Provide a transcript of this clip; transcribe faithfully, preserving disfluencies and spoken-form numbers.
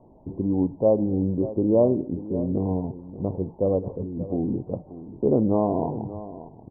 tributario industrial y que no, no afectaba la salud pública. Pero no,